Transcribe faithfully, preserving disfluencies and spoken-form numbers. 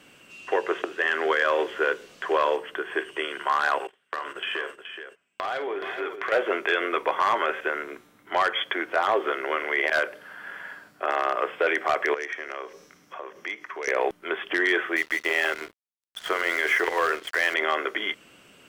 porpoises and whales at twelve to fifteen miles from the ship. The ship. I was uh, present in the Bahamas in March two thousand when we had uh, a steady population of, of beaked whales mysteriously began swimming ashore and stranding on the beach.